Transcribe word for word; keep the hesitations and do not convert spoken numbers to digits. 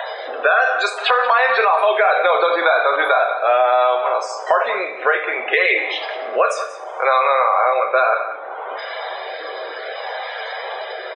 That, just turn my engine off. Oh god, no, don't do that, don't do that. Uh, what else? Parking brake engaged. What? No, no, no, I don't want that.